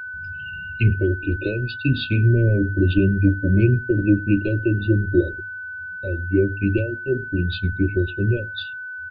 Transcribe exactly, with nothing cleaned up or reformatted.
i perquè consti signa el present document per duplicat exemplar, en lloc i data en principis ressenyats.